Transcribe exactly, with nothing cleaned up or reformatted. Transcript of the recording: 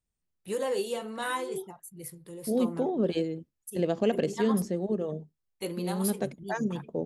Yo la veía mal, estaba- se le soltó el Uy, estómago. pobre, se le Sí, bajó la presión, terminamos, seguro. Le dio un terminamos en ataque la clínica. pánico.